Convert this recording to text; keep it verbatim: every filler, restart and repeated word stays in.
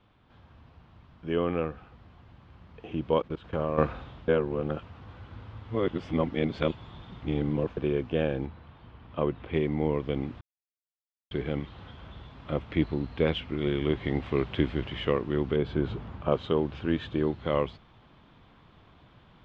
the owner, he bought this car there when it, well, it was not made to sell in Murphy again. I would pay more than to him. Of people desperately looking for two fifty short wheelbases. I've sold three steel cars.